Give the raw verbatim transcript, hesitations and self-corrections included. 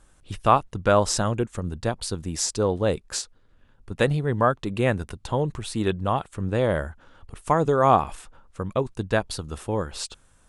He thought the bell sounded from the depths of these still lakes, but then he remarked again that the tone proceeded not from there, but farther off, from out the depths of the forest.